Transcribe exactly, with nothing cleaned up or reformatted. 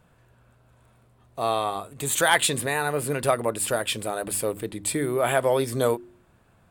Uh, distractions, man. I was going to talk about distractions on episode fifty-two. I have all these notes